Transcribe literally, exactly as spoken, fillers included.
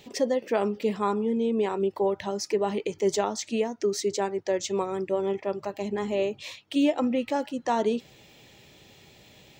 सदर ट्रंप के हामियों ने मियामी कोर्ट हाउस के बाहर एहतजाज किया। दूसरी जानिब तर्जुमान डोनाल्ड ट्रंप का कहना है कि ये अमेरिका की तारीख